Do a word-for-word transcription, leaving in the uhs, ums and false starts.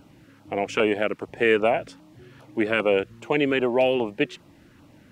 and I'll show you how to prepare that. We have a twenty metre roll of bit